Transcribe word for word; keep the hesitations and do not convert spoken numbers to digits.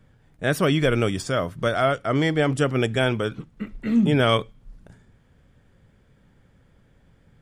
And that's why you got to know yourself. But I, I maybe I'm jumping the gun, but, you know,